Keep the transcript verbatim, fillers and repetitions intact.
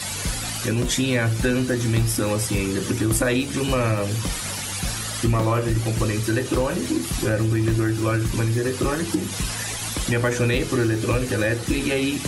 eu não tinha tanta dimensão assim ainda, porque eu saí de uma, de uma loja de componentes eletrônicos, eu era um vendedor de loja de componentes eletrônicos, me apaixonei por eletrônica, elétrica, e aí